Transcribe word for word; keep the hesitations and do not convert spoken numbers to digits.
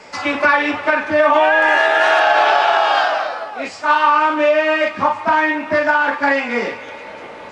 की तारीफ करते हो, इसका हम एक हफ्ता इंतजार करेंगे।